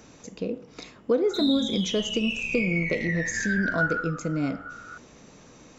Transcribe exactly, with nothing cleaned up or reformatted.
Okay, what is the most interesting thing that you have seen on the internet?